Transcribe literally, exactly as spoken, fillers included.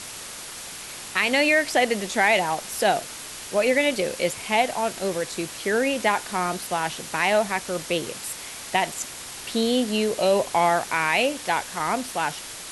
I know you're excited to try it out, so what you're going to do is head on over to puori.com slash biohackerbabes. That's P U O R I dot com slash